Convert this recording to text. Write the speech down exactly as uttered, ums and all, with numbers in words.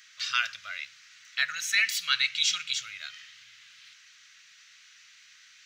হারাতে পারে। অ্যাডোলেসেন্টস মানে কিশোর কিশোরীরা।